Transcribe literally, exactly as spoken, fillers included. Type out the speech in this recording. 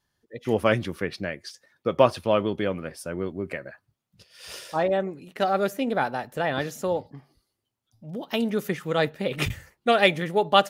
dwarf angelfish next, but butterfly will be on the list, so we'll we'll get there. I um, I was thinking about that today, and I just thought, what angelfish would I pick? Not angelfish. What butterfly